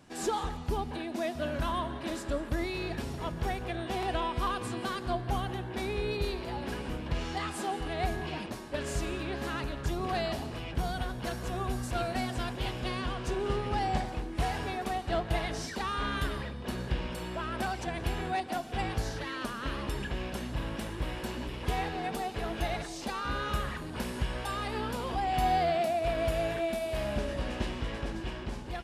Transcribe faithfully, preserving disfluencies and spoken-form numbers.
Soft cookie with a long history of breaking little hearts like a one in me. That's okay, let's see how you do it. Put up the tube, so let's get down to it. Hit me with your best shot. Why don't you hit me with your best shot? Hit me with your best shot. Fire away.